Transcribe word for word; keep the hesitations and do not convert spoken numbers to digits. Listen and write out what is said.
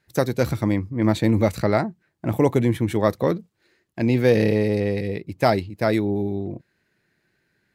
קצת יותר חכמים ממה שהיינו בהתחלה, אנחנו לא כותבים שום שורת קוד, אני ואיתי, איתי הוא